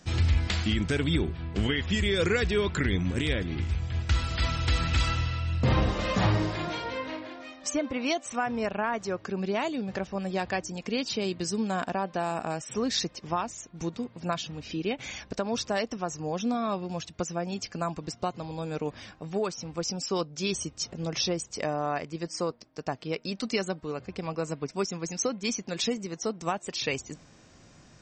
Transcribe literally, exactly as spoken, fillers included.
Интервью в эфире Радио Крым Реалии. Всем привет, с вами Радио Крым Реалии, у микрофона я, Катя Некречья, и безумно рада слышать вас буду в нашем эфире, потому что это возможно, вы можете позвонить к нам по бесплатному номеру восемь восемьсот десять ноль шесть девятьсот, так, я, и тут я забыла, как я могла забыть, восемь восемьсот десять ноль шесть девятьсот двадцать шесть.